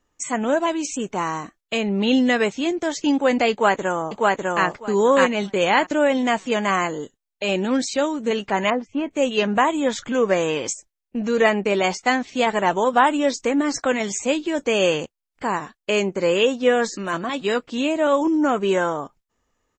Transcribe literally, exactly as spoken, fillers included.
Esa nueva visita. En mil novecientos cincuenta y cuatro, actuó en el Teatro El Nacional, en un show del Canal siete y en varios clubes. Durante la estancia grabó varios temas con el sello T K, entre ellos Mamá yo quiero un novio.